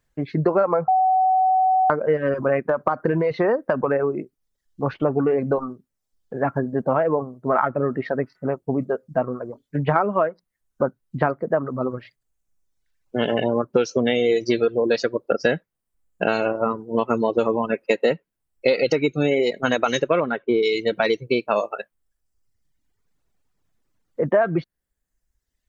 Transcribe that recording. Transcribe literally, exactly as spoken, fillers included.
সিদ্ধ করা মাংস মানে একটা পাত্রে নিয়ে এসে তারপরে ওই মশলাগুলো একদম রাখা দিতে হয়, এবং তোমার আটা রুটির সাথে খেলে খুবই দারুণ লাগে। ঝাল হয়, বাট ঝাল খেতে আমরা ভালোবাসি। আমার তো শুনে জিভে লোল এসে পড়তেছে, আহ মনে হয় মজা হবে অনেক খেতে। এ- এটা কি তুমি মানে বানাইতে পারো নাকি এই যে বাইরে থেকেই খাওয়া হয়? এটা